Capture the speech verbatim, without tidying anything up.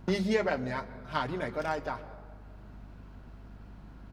เหี้ยแบบเนี้ยหาที่ไหนก็ได้จ้ะ